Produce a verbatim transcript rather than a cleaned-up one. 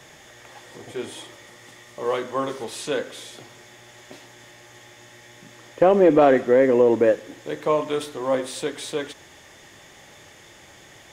which is a right vertical six. Tell me about it, Greg, a little bit. They called this the right six six.